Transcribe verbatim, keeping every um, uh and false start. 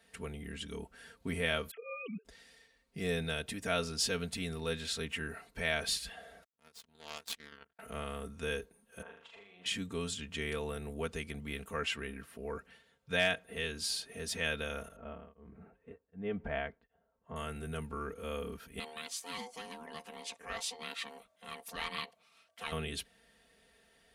twenty years ago. We have, in uh, two thousand seventeen, the legislature passed some laws here uh, that uh, change who goes to jail and what they can be incarcerated for. That has has had a um, an impact on the number of inmates that, that were looking at incarceration in Flathead counties.